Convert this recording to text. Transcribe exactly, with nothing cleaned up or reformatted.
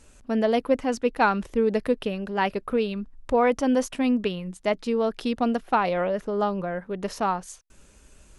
When the liquid has become through the cooking like a cream, pour it on the string beans that you will keep on the fire a little longer with the sauce.